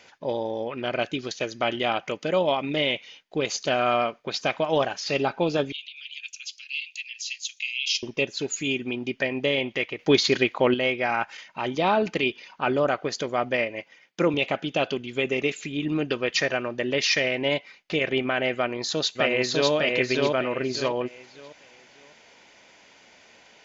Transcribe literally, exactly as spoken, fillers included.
o narrativo sia sbagliato, però a me questa, questa co- ora, se la cosa avviene in maniera trasparente, nel senso che esce un terzo film indipendente che poi si ricollega agli altri, allora questo va bene. Però mi è capitato di vedere film dove c'erano delle scene che rimanevano in Vanno in sospeso e che sospeso venivano risolte.